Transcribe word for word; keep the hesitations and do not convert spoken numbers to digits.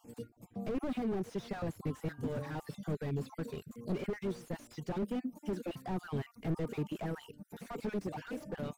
Abraham wants to show us an example of how this program is working and introduces us to Duncan, his wife Evelyn, and their baby Ellie. Before coming to the hospital,